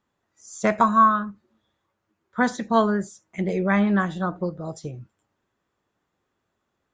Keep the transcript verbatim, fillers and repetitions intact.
Sepahan, Persepolis and the Iranian national football team.